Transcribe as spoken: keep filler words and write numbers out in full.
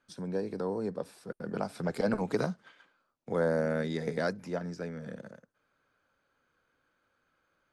الموسم الجاي كده هو يبقى في بيلعب في مكانه وكده، ويأدي يعني زي ما